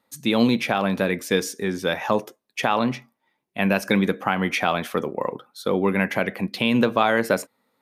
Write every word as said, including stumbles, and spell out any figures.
The only challenge that exists is a health challenge, and that's going to be the primary challenge for the world. So we're going to try to contain the virus. That's